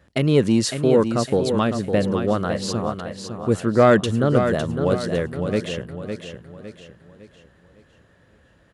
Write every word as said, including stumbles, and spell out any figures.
Any of these four couples might have been the one I sought. With regard to none of them was there conviction.